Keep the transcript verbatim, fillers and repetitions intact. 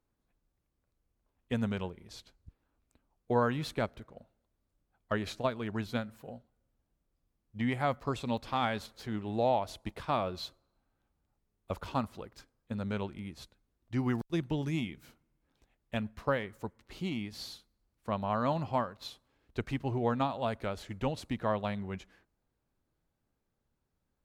in the Middle East? Or are you skeptical? Are you slightly resentful? Do you have personal ties to loss because of conflict in the Middle East? Do we really believe and pray for peace from our own hearts to people who are not like us, who don't speak our language,